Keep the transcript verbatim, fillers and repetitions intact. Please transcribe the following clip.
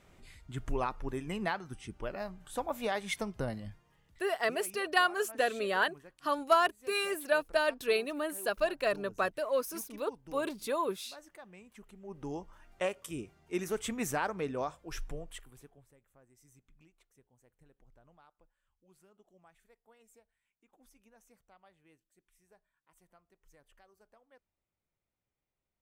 de pular por ele, nem nada do tipo. Era só uma viagem instantântया. तो एम्स्टरडैमस दरमियान हमवार तेज रफ्तार train में सफर करने पते ओसुस वो पुरजोश. Basicamente o que mudou é que eles otimizaram melhor os pontos que você consegue fazer esse zip glitch, que você consegue teleportar no mapa, usando com mais frequência e conseguindo acertar mais vezes, porque você precisa acertar no tempo certo. Os caras usam até um